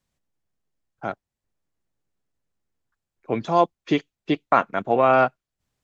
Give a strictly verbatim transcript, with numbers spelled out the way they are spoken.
ครับผมชอบพริกพริกปั่นนะเพราะว่า